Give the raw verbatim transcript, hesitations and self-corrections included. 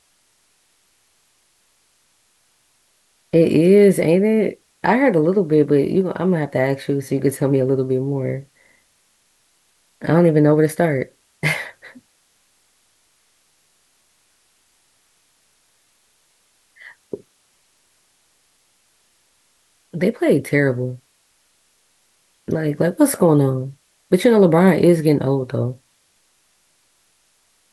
It is, ain't it? I heard a little bit, but you, I'm gonna have to ask you so you could tell me a little bit more. I don't even know where to start. They played terrible. Like, like what's going on? But you know, LeBron is getting old though.